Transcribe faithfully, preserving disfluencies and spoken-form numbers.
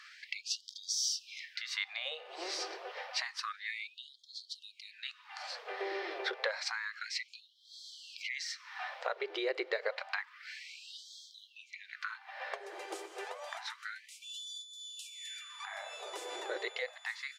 Di sini sensornya ini elektronik sudah saya kasih guys, tapi dia tidak kedetek. Kita masukkan, berarti dia deteksi